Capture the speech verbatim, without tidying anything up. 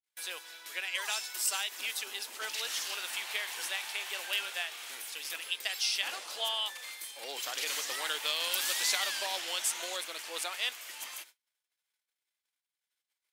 So we're going to air dodge to the side. Mewtwo is privileged, one of the few characters that can get away with that. So he's going to eat that Shadow Claw. Oh, try to hit him with the one of those, but the Shadow Claw once more is going to close out. And